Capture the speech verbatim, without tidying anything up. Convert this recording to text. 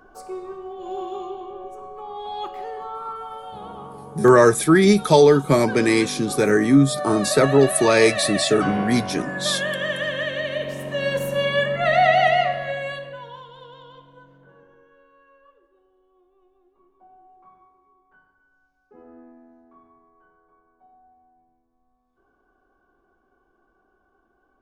There are three color combinations that are used on several flags in certain regions.